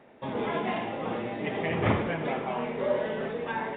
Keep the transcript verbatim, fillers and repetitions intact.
It can depend on how